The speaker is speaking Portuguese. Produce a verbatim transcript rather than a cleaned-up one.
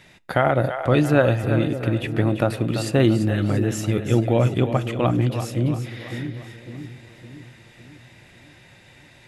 Cara, pois é, eu ia- queria te perguntar sobre isso aí, né? Mas assim, eu, eu gosto, eu particularmente assim,